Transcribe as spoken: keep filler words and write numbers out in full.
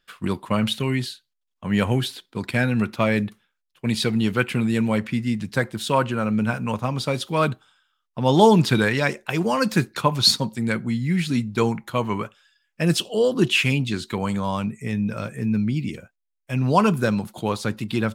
Real Crime Stories. I'm your host, Bill Cannon, retired twenty-seven year veteran of the N Y P D, Detective Sergeant out of Manhattan North Homicide Squad. I'm alone today. I, I wanted to cover something that we usually don't cover, and it's all the changes going on in uh, in the media. And one of them, of course, I think you'd have